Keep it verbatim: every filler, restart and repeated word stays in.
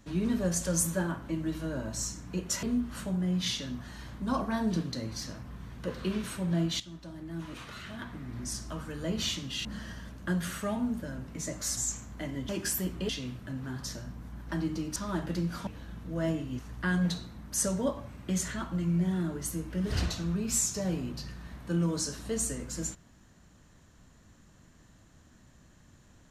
The universe does that in reverse. It's information, not random data, but informational dynamic patterns of relationship, and from them is X energy. It takes the energy and matter, and indeed time, but in ways. And so what is happening now is the ability to restate the laws of physics as